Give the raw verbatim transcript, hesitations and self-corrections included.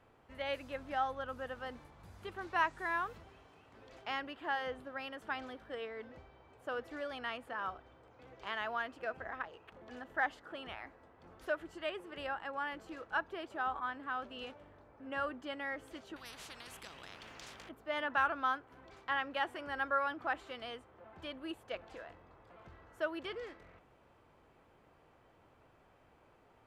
Today to give y'all a little bit of a different background, and because the rain is finally cleared, so it's really nice out, and I wanted to go for a hike in the fresh, clean air. So for today's video, I wanted to update y'all on how the no dinner situation is going. It's been about a month, and I'm guessing the number one question is, did we stick to it? So we didn't